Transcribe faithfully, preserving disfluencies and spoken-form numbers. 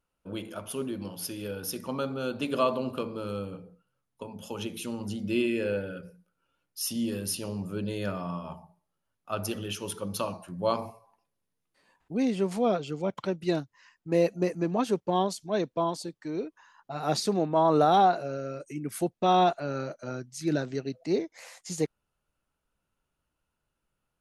Oui, absolument. C'est euh, c'est quand même euh, dégradant comme, euh, comme projection d'idées euh, si, euh, si on venait à, à dire les choses comme ça, tu vois. Oui, je vois, je vois très bien. Mais, mais, mais moi, je pense, moi, je pense que à, à ce moment-là, euh, il ne faut pas euh, euh, dire la vérité. Si c'est